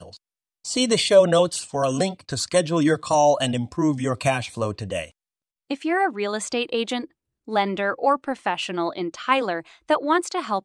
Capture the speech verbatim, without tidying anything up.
See the show notes for a link to schedule your call and improve your cash flow today. If you're a real estate agent, lender, or professional in Tyler that wants to help